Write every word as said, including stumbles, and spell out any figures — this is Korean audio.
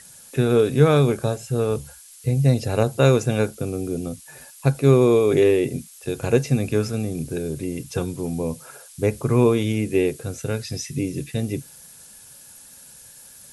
저 유학을 가서 굉장히 잘 왔다고 생각드는 거는 학교에 저 가르치는 교수님들이 전부 뭐 맥그로 힐의 컨스트럭션 시리즈 편집